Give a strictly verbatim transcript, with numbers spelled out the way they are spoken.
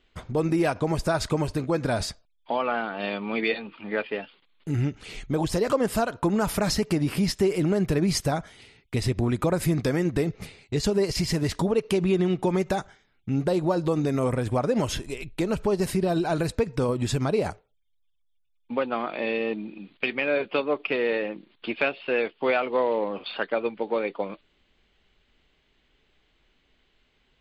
Bon día, ¿cómo estás? ¿Cómo te encuentras? Hola, eh, muy bien, gracias. Uh-huh. Me gustaría comenzar con una frase que dijiste en una entrevista que se publicó recientemente, eso de si se descubre que viene un cometa, da igual donde nos resguardemos. ¿Qué nos puedes decir al, al respecto, Josep María? Bueno, eh, primero de todo que quizás eh, fue algo sacado un poco de... Con...